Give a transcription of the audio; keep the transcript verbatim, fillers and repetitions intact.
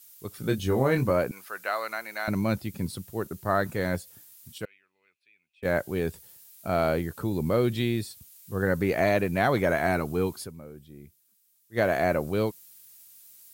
look for the join button. For one dollar and ninety-nine cents a month, you can support the podcast and show your loyalty in the chat with uh, your cool emojis. We're going to be added. Now we got to add a Wilkes emoji. We got to add a Wilkes.